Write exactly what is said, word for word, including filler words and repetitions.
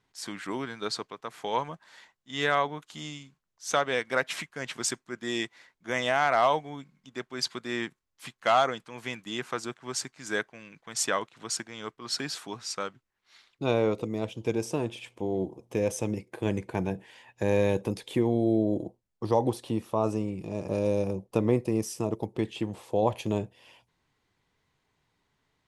seu jogo, dentro da sua plataforma, e é algo que, sabe, é gratificante você poder ganhar algo e depois poder ficar ou então vender, fazer o que você quiser com, com esse algo que você ganhou pelo seu esforço, sabe? É, eu também acho interessante, tipo, ter essa mecânica, né? É, tanto que o, os jogos que fazem é, é, também tem esse cenário competitivo forte, né?